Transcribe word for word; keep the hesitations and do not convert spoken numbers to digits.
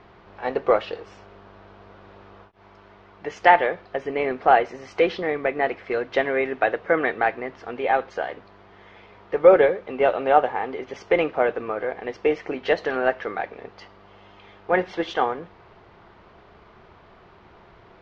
and the brushes. The stator, as the name implies, is a stationary magnetic field generated by the permanent magnets on the outside. The rotor, in the, on the other hand, is the spinning part of the motor and is basically just an electromagnet. When it's switched on,